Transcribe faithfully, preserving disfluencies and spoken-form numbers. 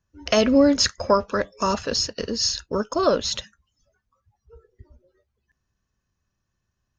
Edwards' corporate offices were closed.